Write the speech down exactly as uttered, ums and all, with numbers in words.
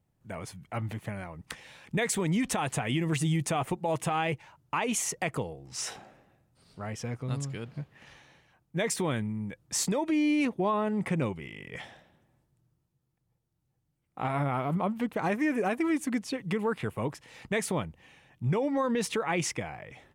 That was I'm a big fan of that one. Next one, Utah tie, University of Utah football tie, Ice Eccles. Rice Eccles. That's good. Next one, Snoby-Wan Kenobi. Uh, I'm, I'm big, I think I think we did some good good work here, folks. Next one, No More Mister Ice Guy.